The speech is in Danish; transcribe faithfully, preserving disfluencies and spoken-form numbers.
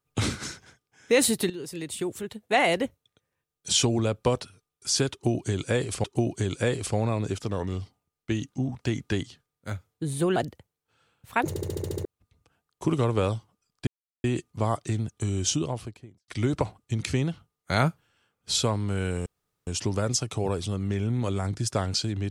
Jeg synes, det lyder så lidt sjovt. Hvad er det? Solabot. Z O L A for O L A, fornavnet, efternavnet. B U D D. Ja. Solabot. Fransk? Kunne det godt have været. Det, det var en øh, sydafrikansk løber, en kvinde, ja. som øh, slog verdensrekorder i sådan noget mellem- og langdistance i